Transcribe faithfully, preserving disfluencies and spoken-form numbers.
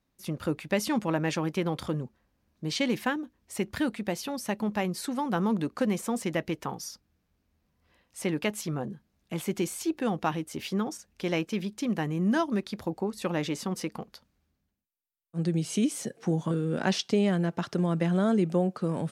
C'est une préoccupation pour la majorité d'entre nous. Mais chez les femmes, cette préoccupation s'accompagne souvent d'un manque de connaissances et d'appétence. C'est le cas de Simone. Elle s'était si peu emparée de ses finances qu'elle a été victime d'un énorme quiproquo sur la gestion de ses comptes. En deux mille six, pour euh, acheter un appartement à Berlin, les banques ont